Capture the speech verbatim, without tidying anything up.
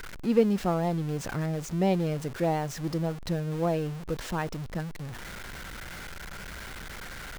Even if our enemies are as many as the grass, we do not turn away, but fight and conquer.